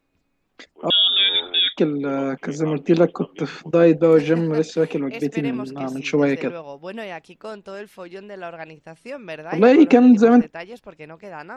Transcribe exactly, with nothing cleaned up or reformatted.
que, que زي ما قلت لك كنت في دايت بقى والجيم لسه واكل وجبتي من Esperemos que من sí, شويه desde كده. luego. Bueno, y aquí con todo el follón de la organización, ¿verdad? Ya والله كان زي ما conocimos انت detalles porque no queda nada.